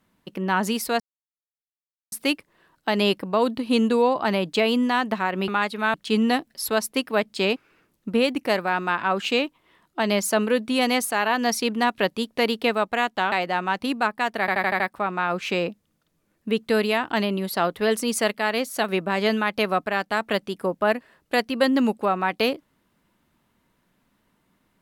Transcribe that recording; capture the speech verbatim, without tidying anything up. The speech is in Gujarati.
એક નાઝી સ્વસ્તિક અને એક બૌદ્ધ હિન્દુઓ અને જૈનના ધાર્મિક સમાજમાં ચિહ્ન સ્વસ્તિક વચ્ચે ભેદ કરવામાં આવશે અને સમૃદ્ધિ અને સારા નસીબના પ્રતીક તરીકે વપરાતા કાયદામાંથી બાકાત રાખવામાં આવશે. વિક્ટોરિયા અને ન્યૂ સાઉથ વેલ્સની સરકારે વિભાજન માટે વપરાતા પ્રતીકો પર પ્રતિબંધ મૂકવા માટે